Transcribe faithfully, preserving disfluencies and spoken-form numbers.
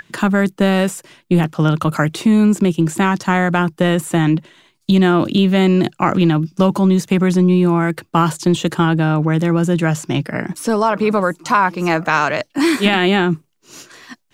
covered this. You had political cartoons making satire about this. And, you know, even, you know, local newspapers in New York, Boston, Chicago, where there was a dressmaker. So a lot of people were talking about it. yeah, yeah.